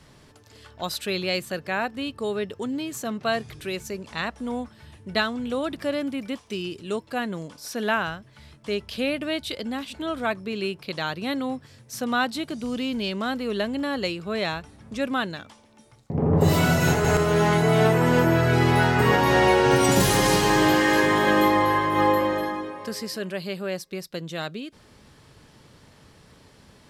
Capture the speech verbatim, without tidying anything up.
ਆਸਟ੍ਰੇਲੀਆਈ ਸਰਕਾਰ ਦੀ ਕੋਵਿਡ ਉੱਨੀ ਸੰਪਰਕ ਟ੍ਰੇਸਿੰਗ ਐਪ ਨੂੰ ਡਾਊਨਲੋਡ ਕਰਨ ਦੀ ਦਿੱਤੀ ਲੋਕਾਂ ਨੂੰ ਸਲਾਹ ਤੇ ਖੇਡ ਵਿੱਚ ਨੈਸ਼ਨਲ ਰਗਬੀ ਲੀਗ ਖਿਡਾਰੀਆਂ ਨੂੰ ਸਮਾਜਿਕ ਦੂਰੀ ਨਿਯਮਾਂ ਦੀ ਉਲੰਘਣਾ ਲਈ ਹੋਇਆ ਜੁਰਮਾਨਾ। ਤੁਸੀਂ ਸੁਣ ਰਹੇ ਹੋ ਐਸ ਪੀ ਐਸ ਪੰਜਾਬੀ।